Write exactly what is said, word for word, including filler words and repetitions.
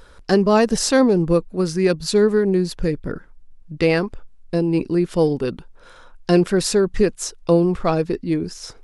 and by the sermon book was the Observer newspaper, damp and neatly folded, and for Sir Pitt's own private use.